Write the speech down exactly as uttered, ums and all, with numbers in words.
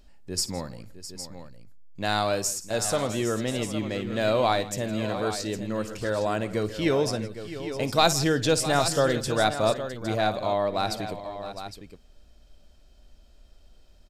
this morning. This morning. Now, as, as some of you or many of you may know, I attend the University of North Carolina, Go Heels, and, and classes here are just now starting to wrap up. We have our last week of